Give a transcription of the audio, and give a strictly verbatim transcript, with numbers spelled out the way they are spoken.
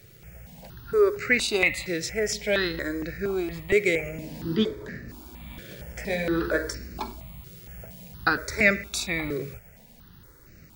who appreciates his history and who is digging deep to at- attempt to